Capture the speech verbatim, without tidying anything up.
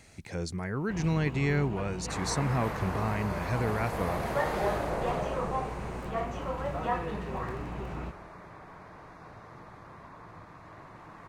because my original idea was to somehow combine the Heather Raphael.